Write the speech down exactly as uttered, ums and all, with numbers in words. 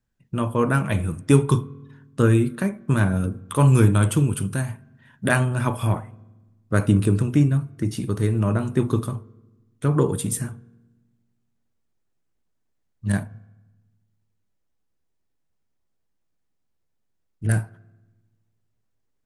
nó có đang ảnh hưởng tiêu cực tới cách mà con người nói chung của chúng ta đang học hỏi và tìm kiếm thông tin đó, thì chị có thấy nó đang tiêu cực không? Góc độ của chị sao? Dạ. Dạ.